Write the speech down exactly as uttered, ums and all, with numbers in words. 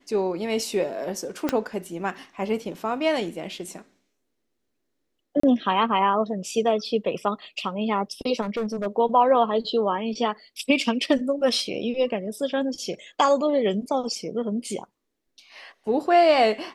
就因为血触手可及嘛，还是挺方便的一件事情。嗯，好呀好呀，我很期待去北方尝一下非常正宗的锅包肉，还去玩一下非常正宗的雪，因为感觉四川的雪大多都是人造雪，都很假。不会，